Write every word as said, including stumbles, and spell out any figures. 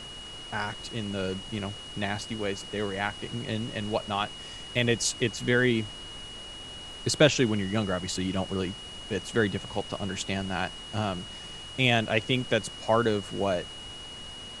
act in the, you know, nasty ways that they were reacting and, and whatnot. And it's, it's very, especially when you're younger, obviously you don't really, it's very difficult to understand that. Um, and I think that's part of what